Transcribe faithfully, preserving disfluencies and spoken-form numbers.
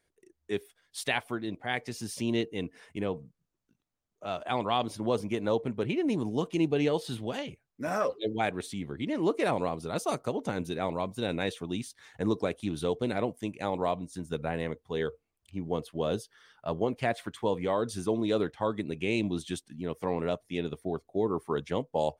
if Stafford in practice has seen it and, you know, uh, Allen Robinson wasn't getting open, but he didn't even look anybody else's way. No. A wide receiver. He didn't look at Allen Robinson. I saw a couple times that Allen Robinson had a nice release and looked like he was open. I don't think Allen Robinson's the dynamic player he once was. Uh, one catch for twelve yards. His only other target in the game was just, you know, throwing it up at the end of the fourth quarter for a jump ball.